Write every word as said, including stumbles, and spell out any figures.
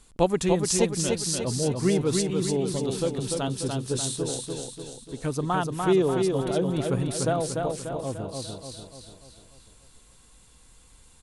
Poverty, Poverty and sickness, sickness are more grievous evils under circumstances of this sort, because a man feels not only for himself but for others.